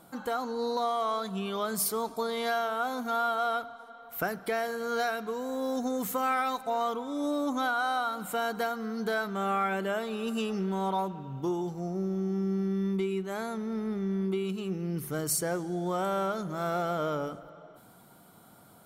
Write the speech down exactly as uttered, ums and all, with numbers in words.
الله وسقياها فكذبوه فعقروها فدمدم عليهم ربهم بذنبهم فسواها